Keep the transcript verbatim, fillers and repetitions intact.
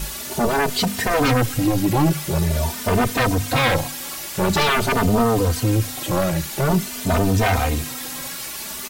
고관압 키트라는 분위기를 원해요. 어릴 때부터 여자 옷을 입는 것을 좋아했던 남자아이.